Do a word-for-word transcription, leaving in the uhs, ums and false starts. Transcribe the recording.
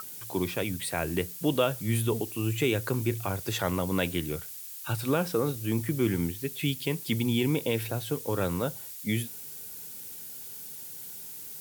kuruşa yükseldi. Bu da yüzde otuz üçe yakın bir artış anlamına geliyor. Hatırlarsanız dünkü bölümümüzde TÜİK'in iki bin yirmi enflasyon oranını yüzde